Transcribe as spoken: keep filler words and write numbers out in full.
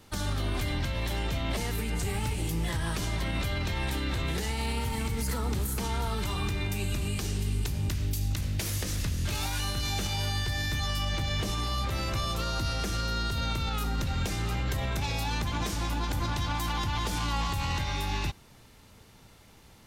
Every day now, the blame's gonna fall on me.